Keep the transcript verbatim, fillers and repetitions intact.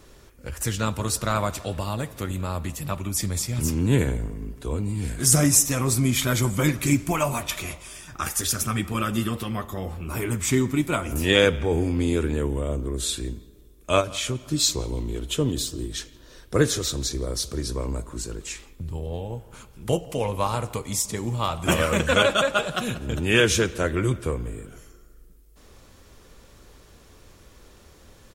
Chceš nám porozprávať o bále, ktorý má byť na budúci mesiac? Nie, to nie. Zaiste rozmýšľaš o veľkej poľovačke a chceš sa s nami poradiť o tom, ako najlepšie ju pripraviť. Nie, Bohumír, neuvádol si. A čo ty, Slavomír, čo myslíš? Prečo som si vás prizval na kuzereči? No, popol vár to iste uhádli. Nie, že tak, Ľutomír.